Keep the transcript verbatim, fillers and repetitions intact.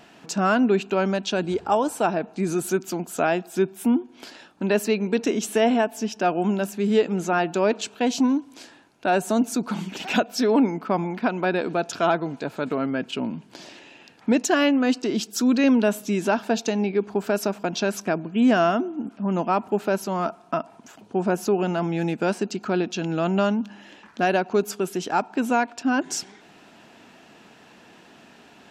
durch Dolmetscher, die außerhalb dieses Sitzungssaals sitzen. Und deswegen bitte ich sehr herzlich darum, dass wir hier im Saal Deutsch sprechen, da es sonst zu Komplikationen kommen kann bei der Übertragung der Verdolmetschung. Mitteilen möchte ich zudem, dass die Sachverständige Professor Francesca Bria, Honorarprofessorin am University College in London, leider kurzfristig abgesagt hat.